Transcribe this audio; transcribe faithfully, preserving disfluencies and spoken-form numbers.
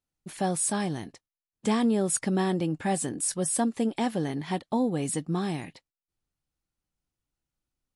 fell silent. Daniel's commanding presence was something Evelyn had always admired.